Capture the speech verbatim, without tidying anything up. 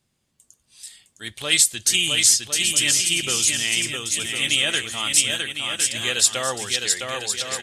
Replace the T, Replace the T, Tim Tebow's name with any other consonant to get a Star Wars character.